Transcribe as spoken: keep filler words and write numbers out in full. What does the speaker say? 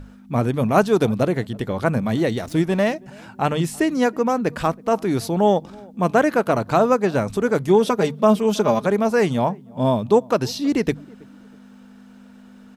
まあでもラジオでも誰が聞いてるか分かんない。まあいいやいや、それでね、あのせんにひゃくまんで買ったというその、まあ誰かから買うわけじゃん。それが業者か一般消費者か分かりませんよ。うん、どっかで仕入れて